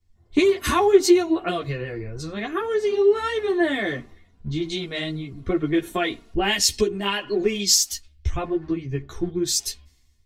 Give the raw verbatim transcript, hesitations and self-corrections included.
He, how is he alive? Okay, there he goes. Like, how is he alive in there? G G, man. You put up a good fight. Last but not least, probably the coolest